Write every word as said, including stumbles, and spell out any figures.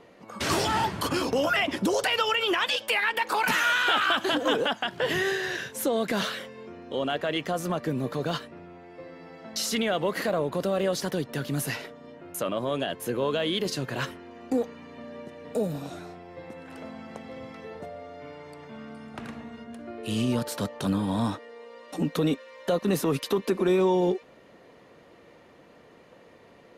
おめえ童貞の俺に何言ってやがんだこらそうか、お腹にカズマくんの子が。父には僕からお断りをしたと言っておきます。その方が都合がいいでしょうから。おお、いいやつだったな。本当にダークネスを引き取ってくれよ。